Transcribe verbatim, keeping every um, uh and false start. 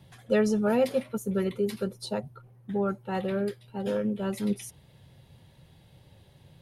There is a variety of possibilities, but the checkerboard pattern doesn't